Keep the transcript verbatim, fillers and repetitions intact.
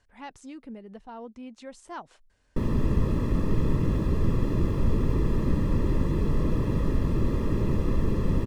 Perhaps you committed the foul deeds yourself.